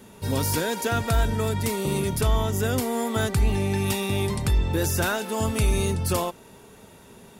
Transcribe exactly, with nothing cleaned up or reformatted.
واسه تولدی تازه اومدیم به صد امید تا